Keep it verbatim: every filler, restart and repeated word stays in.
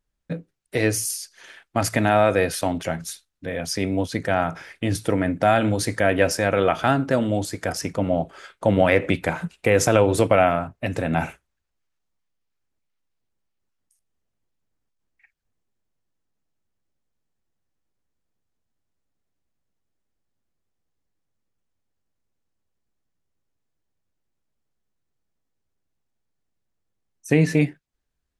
Es más que nada de soundtracks, de así música instrumental, música ya sea relajante o música así como, como épica, que esa la uso para entrenar. Sí, sí.